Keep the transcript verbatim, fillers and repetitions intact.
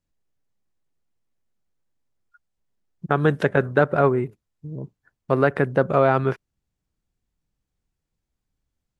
يا عم انت كداب قوي، والله كداب قوي يا عم.